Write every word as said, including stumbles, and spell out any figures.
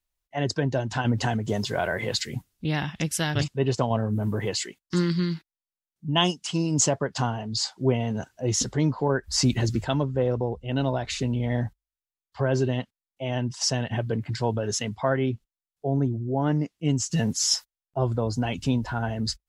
And it's been done time and time again throughout our history. Yeah, exactly. They just don't want to remember history. Mm-hmm. nineteen separate times when a Supreme Court seat has become available in an election year, president and Senate have been controlled by the same party. Only one instance of those nineteen times